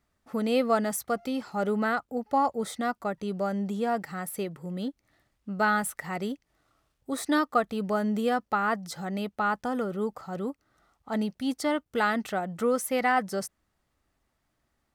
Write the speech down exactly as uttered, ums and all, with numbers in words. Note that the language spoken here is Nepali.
हुने वनस्पतिहरूमा उप उष्णकटिबन्धीय घाँसे भूमि, बाँसघारी, उष्णकटिबन्धीय पात झर्ने पातलो रुखहरू अनि पिचर प्लान्ट र ड्रोसेरा जस्ता